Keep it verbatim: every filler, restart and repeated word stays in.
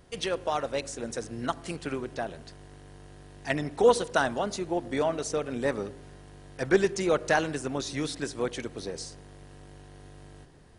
major part of excellence has nothing to do with talent. And in course of time, once you go beyond a certain level, ability or talent is the most useless virtue to possess.